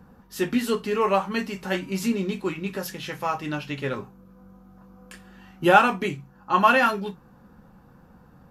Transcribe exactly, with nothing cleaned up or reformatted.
Se bi Zotiro rahmeti taj izini nikoj nikas ke šefati našti kerala. Ya Rabbi, हमारे